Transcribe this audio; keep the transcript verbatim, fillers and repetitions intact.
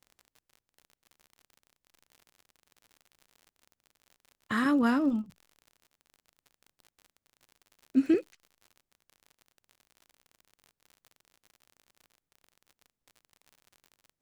Ah, guau. Ujú.